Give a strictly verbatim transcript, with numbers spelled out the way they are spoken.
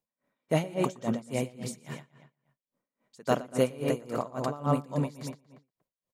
ja heikosydämisiä ihmisiä. Se tarvitsee heitä, jotka ovat valmiit omistamiseen.